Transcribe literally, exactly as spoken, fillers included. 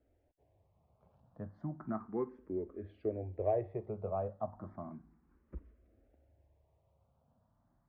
Der Zug nach Wolfsburg ist schon um dreiviertel drei abgefahren.